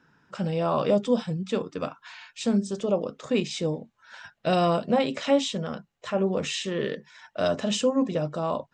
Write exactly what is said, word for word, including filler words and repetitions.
可能要要做很久，对吧？甚至做到我退休。呃，那一开始呢，他如果是呃他的收入比较高，